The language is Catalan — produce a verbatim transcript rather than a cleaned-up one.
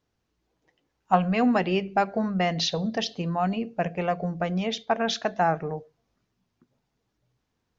El meu marit va convèncer un testimoni perquè l'acompanyés per rescatar-lo.